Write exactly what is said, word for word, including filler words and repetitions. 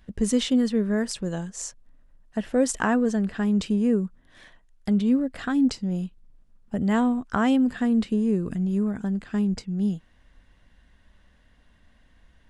The position is reversed with us. At first I was unkind to you, and you were kind to me, but now I am kind to you, and you are unkind to me.